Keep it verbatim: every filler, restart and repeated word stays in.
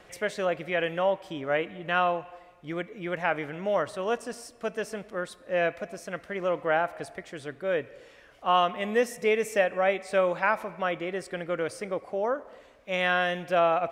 especially like if you had a null key, right? You now you would you would have even more. So let's just put this in uh, put this in a pretty little graph because pictures are good. Um, in this data set, right? So half of my data is going to go to a single core, and uh, a